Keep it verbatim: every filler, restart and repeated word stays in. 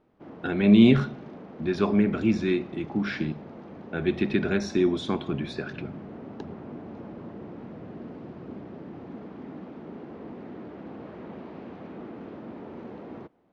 Un menhir, désormais brisé et couché, avait été dressé au centre du cercle.